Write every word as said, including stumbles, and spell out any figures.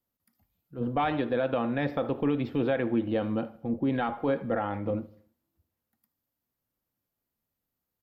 Lo sbaglio della donna è stato quello di sposare William, con cui nacque Brandon.